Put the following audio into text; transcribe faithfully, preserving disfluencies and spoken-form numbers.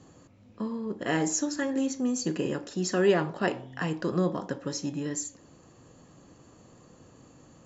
oh uh so sign list means you get your key sorry I'm quite I don't know about the procedures